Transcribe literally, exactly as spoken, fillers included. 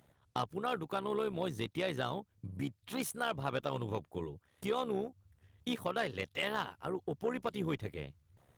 আপোনাৰ দোকানলৈ মই যেতিয়াই যাওঁ বিতৃষ্ণাৰ ভাৱ এটা অনুভৱ কৰোঁ, কিয়নো ই সদায় লেতেৰা আৰু অপৰিপাটি হৈ থাকে।